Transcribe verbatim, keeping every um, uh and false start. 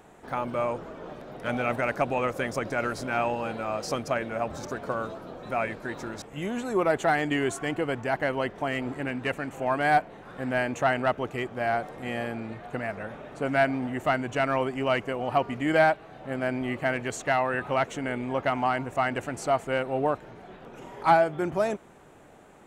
combo. And then I've got a couple other things like Debtor's Knell and uh, Sun Titan that helps us recur value creatures. Usually what I try and do is think of a deck I like playing in a different format and then try and replicate that in Commander. So then you find the general that you like that will help you do that, and then you kind of just scour your collection and look online to find different stuff that will work. I've been playing